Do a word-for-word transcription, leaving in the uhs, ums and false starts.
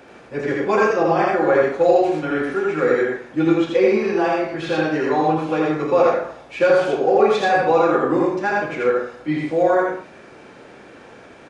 If you put it in the microwave cold from the refrigerator, you lose eighty to ninety percent of the aroma and flavor of the butter. Chefs will always have butter at room temperature before